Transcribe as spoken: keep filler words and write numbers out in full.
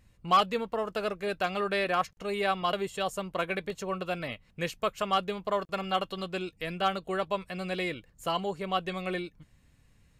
മാധ്യമപ്രവർത്തകർക്ക് തങ്ങളുടെ രാഷ്ട്രീയ മതവിശ്വാസം പ്രകടിപ്പിച്ചുകൊണ്ട് തന്നെ നിഷ്പക്ഷ മാധ്യമപ്രവർത്തനം നടത്തുന്നതിൽ എന്താണ് കുഴപ്പം എന്ന നിലയിൽ സാമൂഹ്യ മാധ്യമങ്ങളിൽ